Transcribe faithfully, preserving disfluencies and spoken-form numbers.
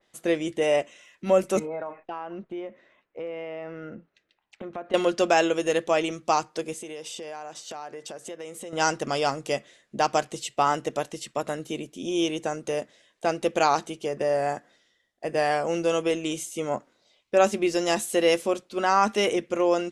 nostre vite molto Vero. stressanti. E, infatti è molto bello vedere poi l'impatto che si riesce a lasciare, cioè sia da insegnante, ma io anche da partecipante, partecipo a tanti ritiri, tante, tante pratiche ed è, ed è un dono bellissimo. Però sì, bisogna essere fortunate e pronte